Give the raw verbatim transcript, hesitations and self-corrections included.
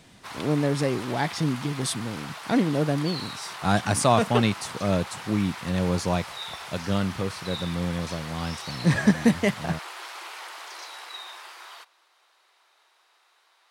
when there's a waxing gibbous moon. I don't even know what that means. I, I saw a funny t- uh, tweet, and it was like a gun posted at the moon. It was like limestone. Yeah.